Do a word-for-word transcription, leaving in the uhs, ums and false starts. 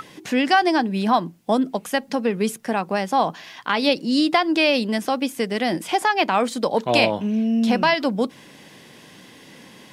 불가능한 위험, unacceptable risk라고 해서 아예 이 단계에 있는 서비스들은 세상에 나올 수도 없게 어. 음. 개발도 못